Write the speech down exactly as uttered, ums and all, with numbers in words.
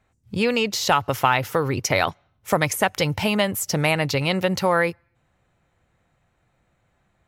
you need Shopify for retail. From accepting payments to managing inventory,